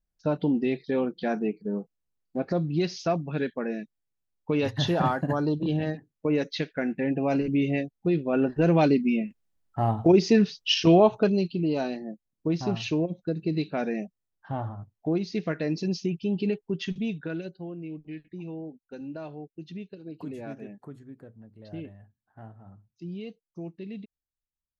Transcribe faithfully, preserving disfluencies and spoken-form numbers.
का तुम देख रहे हो और क्या देख रहे हो। मतलब ये सब भरे पड़े हैं। कोई अच्छे आर्ट वाले भी हैं, कोई अच्छे कंटेंट वाले भी हैं, कोई वल्गर वाले भी हैं। हाँ। कोई सिर्फ शो ऑफ करने के लिए आए हैं, कोई सिर्फ हाँ। शो ऑफ करके दिखा रहे हैं, हाँ। हाँ। कोई सिर्फ अटेंशन सीकिंग के लिए कुछ भी गलत हो, न्यूडिटी हो, गंदा हो, कुछ भी करने के कुछ लिए आ भी रहे हैं। कुछ भी करने के लिए आ ठीक। रहे हैं। हाँ हाँ। तो ये टोटली